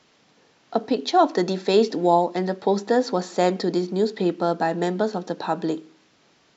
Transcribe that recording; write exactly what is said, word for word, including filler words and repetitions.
A picture of the defaced wall and the posters was sent to this newspaper by members of the public